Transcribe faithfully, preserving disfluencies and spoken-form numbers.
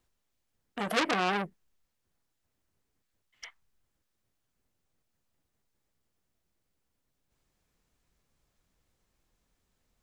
À thấy rồi.